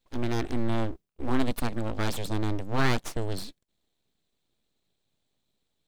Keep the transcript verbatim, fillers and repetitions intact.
I mean, and the, one of the technical advisors on End of Wax, who was